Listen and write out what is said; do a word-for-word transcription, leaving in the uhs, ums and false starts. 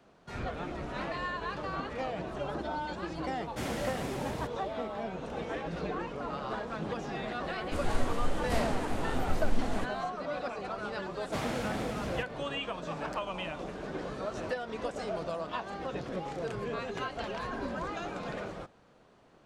逆光でいいかもしれない。顔が見えなくて。知ってのみこしに戻ろう。あ、そうです。